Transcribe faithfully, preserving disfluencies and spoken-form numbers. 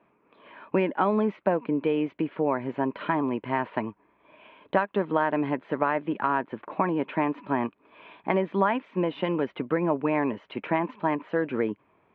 We had only spoken days before his untimely passing. Doctor Vladim had survived the odds of cornea transplant, and his life's mission was to bring awareness to transplant surgery